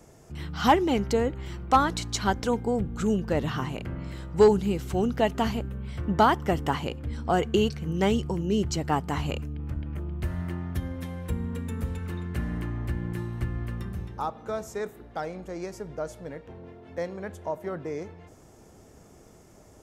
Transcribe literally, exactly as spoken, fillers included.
हर mentor पांच छात्रों को ग्रूम कर रहा है। वो उन्हें फोन करता है, बात करता है और एक नई उम्मीद जगाता है। आपका सिर्फ टाइम चाहिए, सिर्फ दस minute, ten minutes of your day.